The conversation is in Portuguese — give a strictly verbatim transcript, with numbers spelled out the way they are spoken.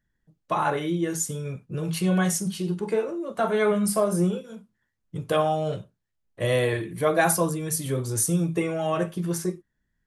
Parei assim, não tinha mais sentido, porque eu eu tava jogando sozinho. Então, é, jogar sozinho esses jogos assim, tem uma hora que você